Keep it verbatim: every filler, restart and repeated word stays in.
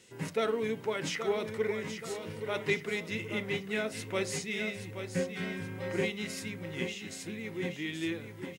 вторую пачку открыть, а ты приди и меня спаси, принеси мне счастливый билет.